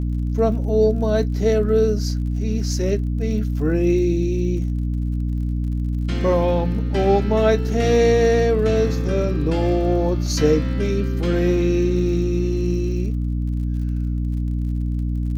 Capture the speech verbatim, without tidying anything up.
From all my terrors he set me free. From all my terrors the Lord set me free.